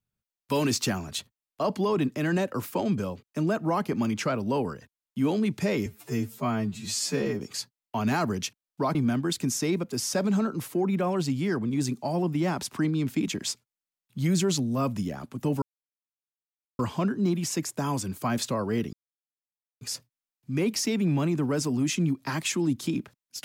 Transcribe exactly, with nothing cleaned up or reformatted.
Bonus challenge. Upload an internet or phone bill and let Rocket Money try to lower it. You only pay if they find you savings. On average, Rocket members can save up to seven hundred forty dollars a year when using all of the app's premium features. Users love the app with over one hundred eighty-six thousand five-star ratings. Make saving money the resolution you actually keep.